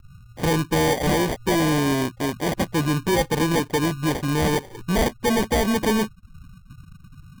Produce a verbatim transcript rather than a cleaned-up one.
frente a este, esta coyuntura terrible del COVID diecinueve. Marc, ¿cómo estás? Mucho gusto.